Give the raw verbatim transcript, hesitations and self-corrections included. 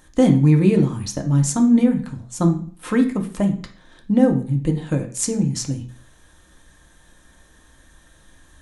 Then we realized that by some miracle, some freak of fate, no one had been hurt seriously.